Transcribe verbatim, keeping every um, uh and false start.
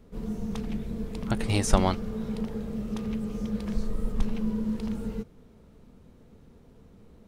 I can hear someone.